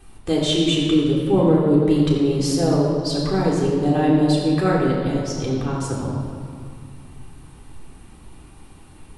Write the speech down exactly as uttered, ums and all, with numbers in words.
That she should do the former would be to me so surprising that I must regard it as impossible.